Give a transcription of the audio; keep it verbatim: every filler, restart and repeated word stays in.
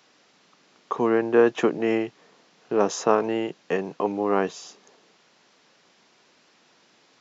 Coriander Chutney Lasagne and Omurice